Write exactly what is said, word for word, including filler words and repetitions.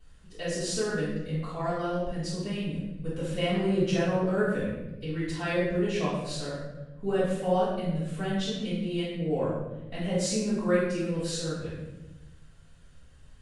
As a servant in Carlisle, Pennsylvania, with the family of General Irving, a retired British officer who had fought in the French and Indian War and had seen a great deal of serving.